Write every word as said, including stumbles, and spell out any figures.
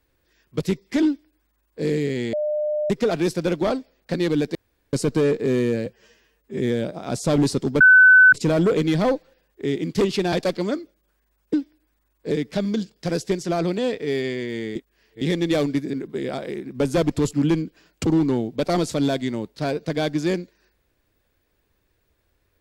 በትክክል ትክክል አድሬስ ተደርጓል ከኔ በለጠ ከሰተ ሐሳብ ሊሰጡበት ይችላል anyhow ኢንቴንሽን አይጠቅምም ከመል ተረስተን ስላልሆነ ይሄንን ያው በዛ ብትወስዱልን ጥሩ ነው በጣም አስፈላጊ ነው ተጋግዘን